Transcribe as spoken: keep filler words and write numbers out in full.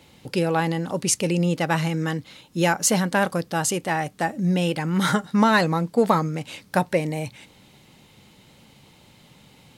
Lukiolainen opiskeli niitä vähemmän ja sehän tarkoittaa sitä, että meidän ma- maailmankuvamme kapenee.